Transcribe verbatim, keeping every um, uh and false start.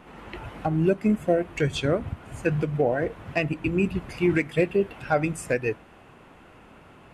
"I'm looking for a treasure," said the boy, and he immediately regretted having said it.